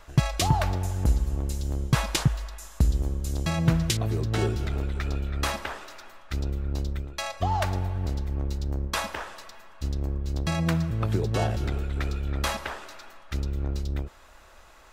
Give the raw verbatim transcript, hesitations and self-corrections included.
I feel good. I feel bad.